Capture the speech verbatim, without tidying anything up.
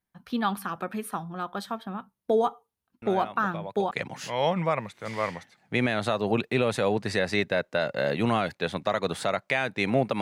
พี่น้องสาวประเภท สอง ของเราก็ชอบใช้ว่าปั๊ว No Pua, jaa, mukava pua. kokemus. On varmasti, on varmasti. Viimein on saatu iloisia uutisia siitä, että junayhteys on tarkoitus saada käyntiin muutama